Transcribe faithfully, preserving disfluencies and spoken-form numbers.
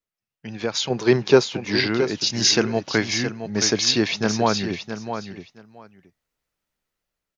Une version Dreamcast du jeu est initialement prévue, mais celle-ci est finalement annulée.